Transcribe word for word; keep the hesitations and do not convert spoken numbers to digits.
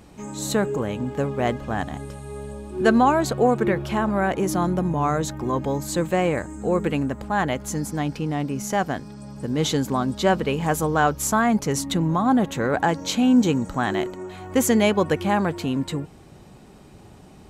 circling the red planet. The Mars Orbiter camera is on the Mars Global Surveyor, orbiting the planet since nineteen ninety-seven. The mission's longevity has allowed scientists to monitor a changing planet. This enabled the camera team to